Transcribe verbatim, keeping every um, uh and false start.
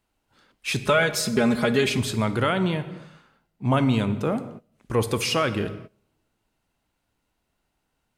считает себя находящимся на грани момента, просто в шаге